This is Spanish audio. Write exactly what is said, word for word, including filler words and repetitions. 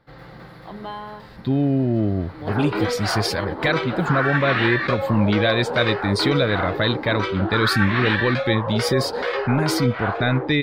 tú publicas, dices, a ver, Caro Quintero es una bomba de profundidad. Esta detención, la de Rafael Caro Quintero, es sin duda el golpe, dices, más importante